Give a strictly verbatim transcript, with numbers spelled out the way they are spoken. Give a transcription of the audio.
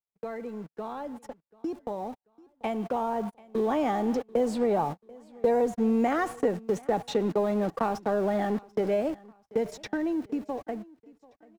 regarding God's people and God's land, Israel. There is massive deception going across our land today that's turning people against